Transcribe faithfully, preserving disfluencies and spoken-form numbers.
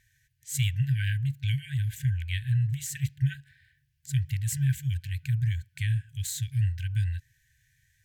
Siden har jeg blitt glad i å følge en viss rytme, samtidig som jeg foretrekker å bruke også andre bønner.